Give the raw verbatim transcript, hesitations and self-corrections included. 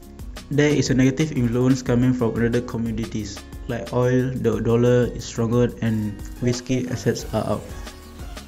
there is a negative influence coming from other commodities like oil. The dollar is stronger and risky assets are out.